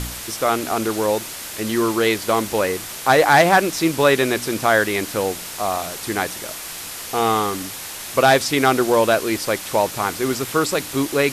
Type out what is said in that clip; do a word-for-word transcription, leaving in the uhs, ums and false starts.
raised on Underworld, and you were raised on Blade. I, I hadn't seen Blade in its entirety until uh, two nights ago. Um, but I've seen Underworld at least like twelve times. It was the first like bootleg